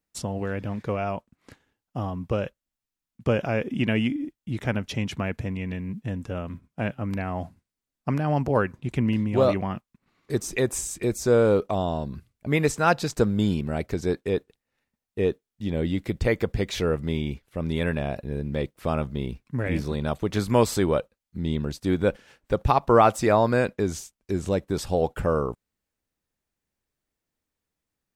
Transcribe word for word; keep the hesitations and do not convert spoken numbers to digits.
where I don't go out. Um, but, but I, you know, you, you kind of changed my opinion, and, and, um, I, I'm now, I'm now on board. You can meme me well, all you want. It's, it's, it's a, um, I mean, it's not just a meme, right? Cause it, it, it, you know, you could take a picture of me from the internet and then make fun of me right. easily enough, which is mostly what memers do. The, the paparazzi element is, is like this whole curve.